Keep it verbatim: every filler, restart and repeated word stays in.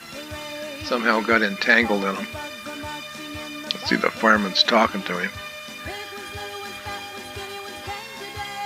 somehow got entangled in them. Let's see, the fireman's talking to him.